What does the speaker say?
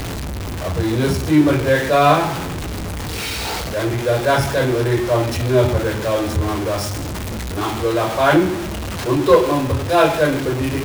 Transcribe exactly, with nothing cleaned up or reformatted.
apa Universiti Merdeka yang digagaskan oleh kaum Cina pada tahun seribu sembilan ratus enam puluh lapan untuk membekalkan pendidikan